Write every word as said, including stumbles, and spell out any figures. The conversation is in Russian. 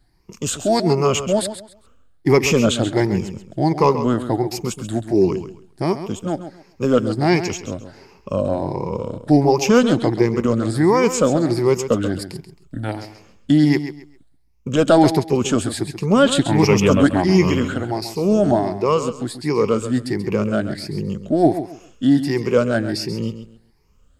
исходно наш мозг и вообще наш организм, он как бы в каком-то смысле двуполый. Да? То есть, ну, наверное, знаете, что э, по умолчанию, когда эмбрион развивается, он развивается как женский. Да. И для того, чтобы получился все-таки мальчик, нужно, чтобы Y-хромосома, да, запустила развитие эмбриональных семенников, и эти эмбриональные семенники